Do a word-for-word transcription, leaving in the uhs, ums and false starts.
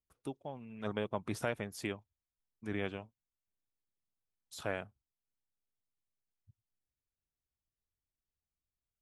tú con el mediocampista defensivo, diría yo. O sea,